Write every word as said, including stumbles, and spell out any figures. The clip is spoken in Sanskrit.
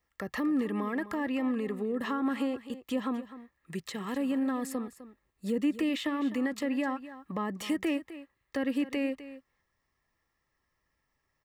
कथं निर्माणकार्यं निर्वोढामहे इत्यहं विचारयन्नासम्। यदि तेषां दिनचर्या बाध्यते तर्हि ते